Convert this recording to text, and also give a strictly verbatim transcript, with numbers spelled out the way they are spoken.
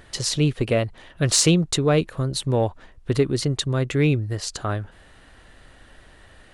to sleep again, and seemed to wake once more, but it was into my dream this time.